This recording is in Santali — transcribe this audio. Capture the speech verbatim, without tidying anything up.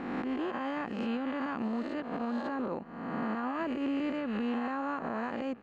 ᱟᱭᱟᱜ ᱡᱤᱭᱚᱱ ᱨᱮᱱᱟᱜ ᱢᱩᱪᱟᱹᱫ ᱯᱚᱱᱪᱟᱞᱳ ᱱᱟᱣᱟ ᱫᱤᱞᱞᱤ ᱨᱮ ᱵᱤᱨᱞᱟᱣᱟᱜ ᱚᱲᱟᱜ ᱨᱮᱭ